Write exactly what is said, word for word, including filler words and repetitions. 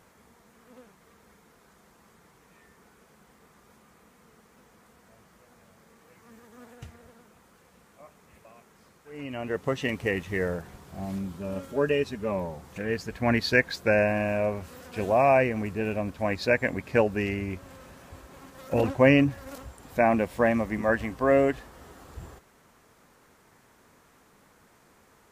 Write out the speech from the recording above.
Queen under pushing cage here on the, four days ago. Today's the twenty-sixth of July and we did it on the twenty-second. We killed the old queen, found a frame of emerging brood.